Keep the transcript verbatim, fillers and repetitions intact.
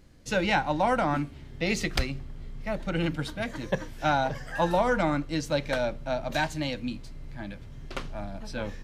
So yeah, a lardon, basically, you gotta put it in perspective. Uh, a lardon is like a, a, a bâtonnet of meat, kind of. Uh, so